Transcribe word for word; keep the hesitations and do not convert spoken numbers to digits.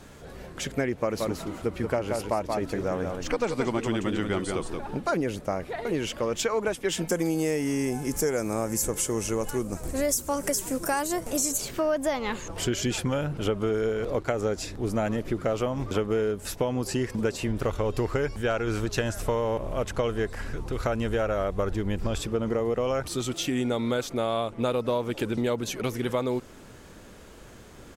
Krzyknęli parę słów do piłkarzy, wsparcia i tak dalej. Szkoda, że tego meczu nie będzie w Białymstoku. No pewnie, że tak. Pewnie, że szkoda. Trzeba ugrać w pierwszym terminie i, i tyle. No, a Wisła przyłożyła, trudno. Żeby spotkać piłkarzy i życzyć powodzenia. Przyszliśmy, żeby okazać uznanie piłkarzom, żeby wspomóc ich, dać im trochę otuchy, wiary w zwycięstwo, aczkolwiek tu chyba nie wiara, bardziej umiejętności będą grały rolę. Przerzucili nam mecz na narodowy, kiedy miał być rozgrywany